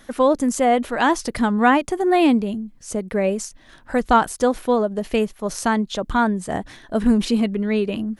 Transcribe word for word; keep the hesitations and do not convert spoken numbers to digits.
Fulton said for us to come right to the landing, said Grace, her thoughts still full of the faithful Sancho Panza, of whom she had been reading.